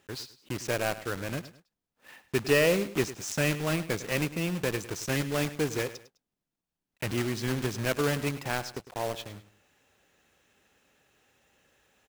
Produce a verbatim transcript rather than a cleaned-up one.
he said after a minute. The day is the same length as anything that is the same length as it. And he resumed his never-ending task of polishing.